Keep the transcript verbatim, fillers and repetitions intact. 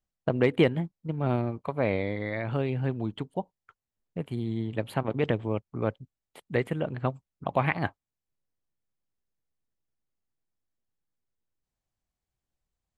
tầm đấy tiền đấy, nhưng mà có vẻ hơi hơi mùi Trung Quốc. Thế thì làm sao mà biết được vợt vợt đấy chất lượng hay không, nó có hãng à?